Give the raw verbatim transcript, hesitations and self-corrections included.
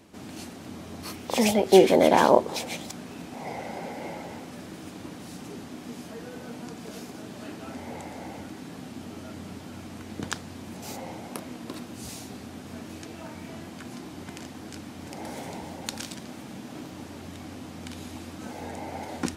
Trying to even it out.